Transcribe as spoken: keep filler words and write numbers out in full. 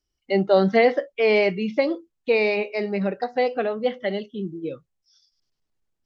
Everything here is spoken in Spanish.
Entonces, eh, dicen que el mejor café de Colombia está en el Quindío.